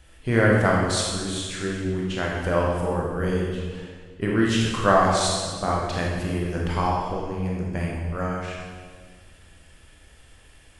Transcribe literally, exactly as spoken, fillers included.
Here I found a spruce tree which I felled for a bridge. It reached across about ten feet at the top, holding in the bank brush.